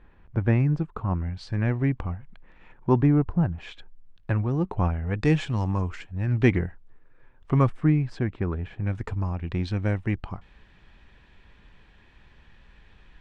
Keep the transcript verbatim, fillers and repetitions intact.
the veins of commerce in every part will be replenished, and will acquire additional motion and vigor from a free circulation of the commodities of every part.